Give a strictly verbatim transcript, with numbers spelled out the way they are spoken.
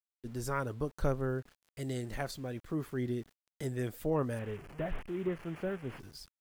to design a book cover and then have somebody proofread it and then format it. That's three different services.